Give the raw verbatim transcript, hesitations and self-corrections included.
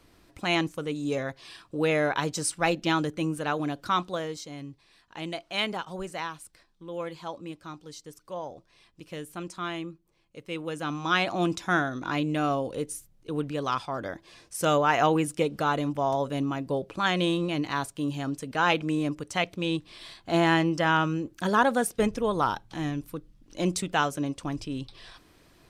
plan for the year where I just write down the things that I want to accomplish. And in the end, I always ask, Lord, help me accomplish this goal. Because sometimes if it was on my own term, I know it's it would be a lot harder. So I always get God involved in my goal planning and asking him to guide me and protect me. And um, a lot of us been through a lot and for, in two thousand twenty.